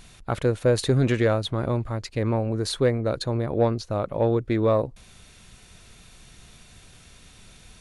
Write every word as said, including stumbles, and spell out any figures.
After the first two hundred yards, my own party came on with a swing that told me at once that all would be well.